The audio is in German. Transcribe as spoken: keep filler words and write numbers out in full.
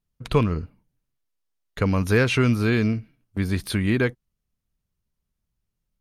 Im Tunnel kann man sehr schön sehen, wie sich zu jeder